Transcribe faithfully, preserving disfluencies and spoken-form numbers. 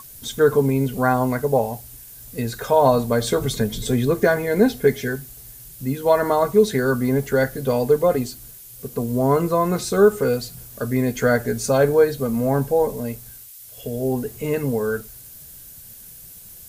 spherical means round like a ball, is caused by surface tension. So you look down here in this picture, these water molecules here are being attracted to all their buddies, but the ones on the surface are being attracted sideways, but more importantly, pulled inward